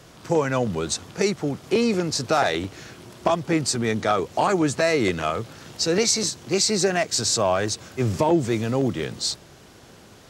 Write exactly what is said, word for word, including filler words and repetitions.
point onwards, people even today bump into me and go, I was there, you know. So this is, this is an exercise involving an audience.